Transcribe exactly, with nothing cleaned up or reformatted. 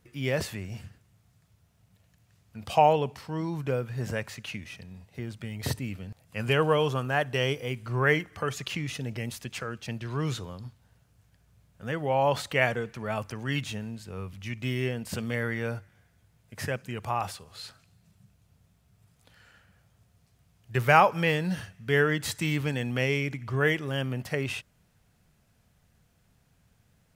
E S V, and Paul approved of his execution, his being Stephen. And there rose on that day a great persecution against the church in Jerusalem. And they were all scattered throughout the regions of Judea and Samaria, except the apostles. Devout men buried Stephen and made great lamentation.